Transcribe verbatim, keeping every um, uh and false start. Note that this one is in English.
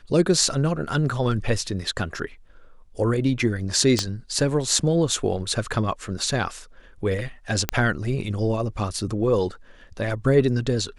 Locusts are not an uncommon pest in this country. Already during the season, several smaller swarms have come up from the south, where, as apparently in all other parts of the world, they are bred in the desert.